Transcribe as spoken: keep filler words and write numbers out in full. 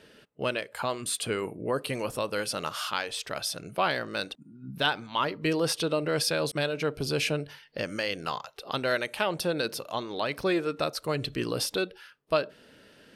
when it comes to working with others in a high-stress environment, that might be listed under a sales manager position. It may not. Under an accountant, it's unlikely that that's going to be listed, but